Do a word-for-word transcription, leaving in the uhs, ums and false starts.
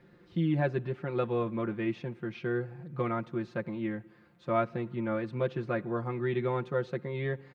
he has a different level of motivation for sure going on to his second year. So I think, you know, as much as like we're hungry to go into our second year,